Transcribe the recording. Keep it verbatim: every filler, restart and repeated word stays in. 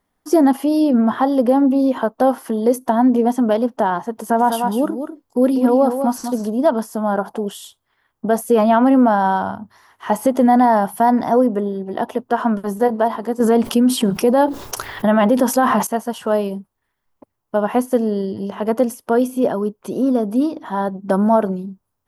بصي انا في محل جنبي حطاه في الليست عندي، مثلا بقالي بتاع ست سبع سبع شهور. شهور كوري، كوري، هو في هو في مصر مصر. الجديدة بس ما رحتوش. بس يعني عمري ما حسيت ان انا فان قوي بال... بالاكل بتاعهم، بالذات بقى الحاجات زي الكيمشي وكده. انا معدتي اصلا حساسة شوية، فبحس ال- الحاجات السبايسي او التقيلة دي هتدمرني.